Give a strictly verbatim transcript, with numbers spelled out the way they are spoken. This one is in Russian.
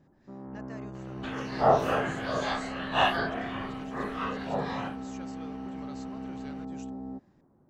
Нотариусу. Сейчас будем рассматривать, я надеюсь, что...